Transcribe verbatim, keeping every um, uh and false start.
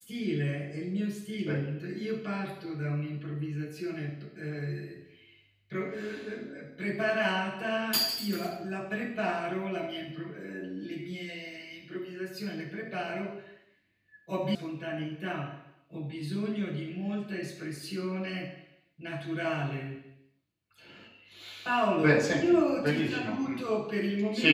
stile, il mio stile, io parto da un'improvvisazione eh, pro, eh, preparata, io la, la preparo, la mia, eh, le mie improvvisazioni le preparo, ho bisogno di spontaneità, ho bisogno di molta espressione naturale. Paolo, Beh, sì, io ti saluto per il momento, sì.